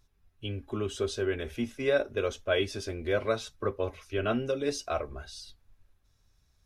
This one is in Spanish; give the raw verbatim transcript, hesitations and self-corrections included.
Incluso se beneficia de los países en guerras proporcionándoles armas.